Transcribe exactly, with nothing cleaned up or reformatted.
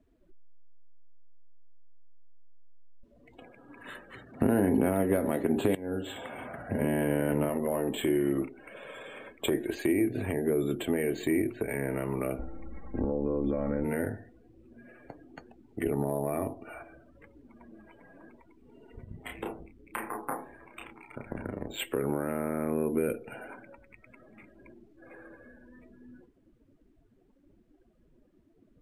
Alright, now I got my containers, and I'm going to take the seeds. Here goes the tomato seeds, and I'm going to roll those on in there. Get them all out. And spread them around a little bit.